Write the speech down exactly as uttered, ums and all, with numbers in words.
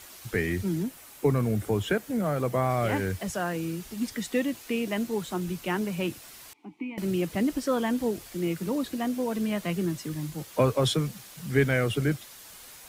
bage. Mm-hmm. Under nogle forudsætninger, eller bare... Ja, øh... altså, øh, vi skal støtte det landbrug, som vi gerne vil have. Og det er det mere plantebaserede landbrug, det mere økologiske landbrug og det mere regenerative landbrug. Og, og så vender jeg jo så lidt